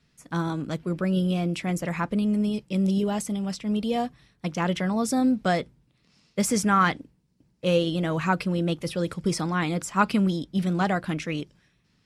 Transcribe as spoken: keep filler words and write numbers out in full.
Um, like we're bringing in trends that are happening in the in the U S and in Western media, like data journalism. But this is not a, you know, how can we make this really cool piece online? It's how can we even let our country